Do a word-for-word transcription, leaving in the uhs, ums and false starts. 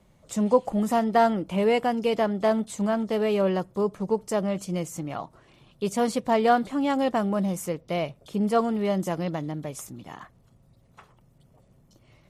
중국 공산당 대외관계 담당 중앙대외연락부 부국장을 지냈으며 이천십팔 년 평양을 방문했을 때 김정은 위원장을 만난 바 있습니다.